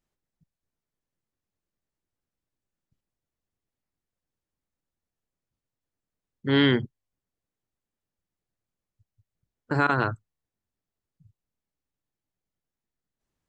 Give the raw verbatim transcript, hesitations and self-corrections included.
हम्म। हाँ हाँ।